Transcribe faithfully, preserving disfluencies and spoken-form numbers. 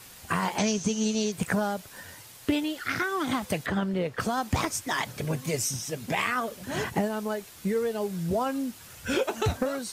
Uh, anything you need at the club? Benny, I don't have to come to the club. That's not what this is about. And I'm like, you're in a one person